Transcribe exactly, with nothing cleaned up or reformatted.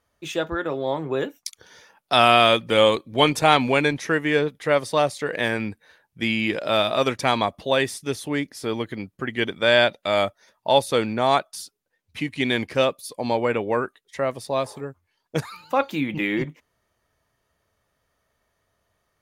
Shepard along with uh, the one-time winning trivia, Travis Laster, and the uh, other time I placed this week. So looking pretty good at that. Uh, also not puking in cups on my way to work, Travis Lassiter. Fuck you, dude.